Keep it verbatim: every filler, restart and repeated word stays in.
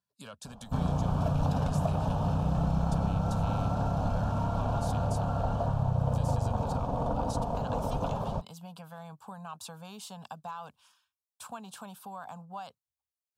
you know, to the degree that Joe is thinking to maintain their policy, this is at the top of the list. And I think Evan is making a very important observation about twenty twenty-four and what